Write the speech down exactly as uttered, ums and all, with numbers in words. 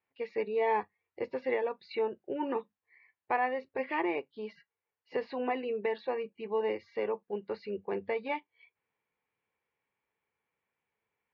que sería, esta sería la opción uno. Para despejar x, se suma el inverso aditivo de cero punto cincuenta y.